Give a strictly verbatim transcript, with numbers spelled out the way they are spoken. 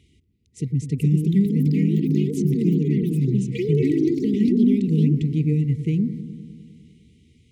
said Mister Gardener, and made some further inquiries. And are you going to give you anything?